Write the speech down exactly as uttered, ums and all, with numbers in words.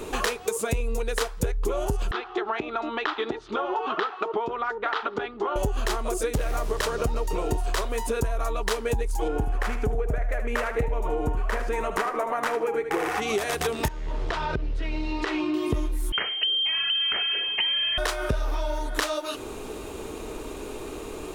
Ain't the same when it's up that close. Make it rain, I'm making it snow. Work the pole, I got the bang bro. I'ma say that I prefer them no clothes. I'm into that, I love women exposed. She threw it back at me, I gave her more. Cash ain't a problem, I know where it goes. She had them bottom jeans. The whole club was